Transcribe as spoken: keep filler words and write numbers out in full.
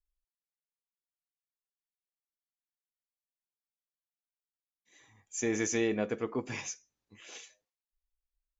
Sí, sí, sí, no te preocupes.